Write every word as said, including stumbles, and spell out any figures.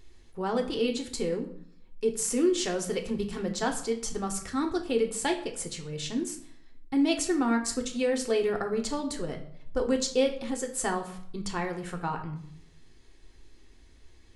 While at the age of two, it soon shows that it can become adjusted to the most complicated psychic situations and makes remarks which years later are retold to it, but which it has itself entirely forgotten.